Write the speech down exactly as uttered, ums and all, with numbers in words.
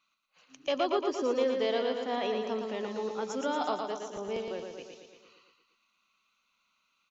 އެވަގުތު ސުނިލް ދެރަވެފައި އިންކަމް ފެނުމުން އަޒުރާއަށް ވެސް ލޮވޭ ގޮތް ވި